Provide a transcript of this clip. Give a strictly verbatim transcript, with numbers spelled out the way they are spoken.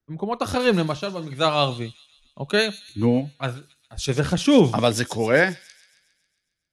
במקומות אחרים, למשל במגזר הערבי, אוקיי? נו. אז, אז שזה חשוב. אבל זה קורה?